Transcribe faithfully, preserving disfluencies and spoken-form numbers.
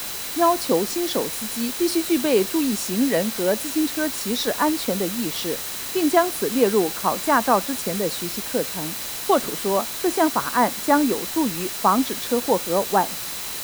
要求新手司机必须具备注意行人和自行车骑士安全的意识，并将此列入考驾照之前的学习课程。霍楚说，这项法案将有助于防止车祸和晚